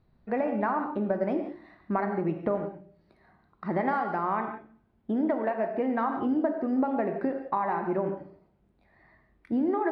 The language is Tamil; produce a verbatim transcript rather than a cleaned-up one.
நாம் என்பதனை மறந்துவிட்டோம். அதனால்தான் இந்த உலகத்தில் நாம் இன்ப துன்பங்களுக்கு ஆளாகிறோம். இன்னொரு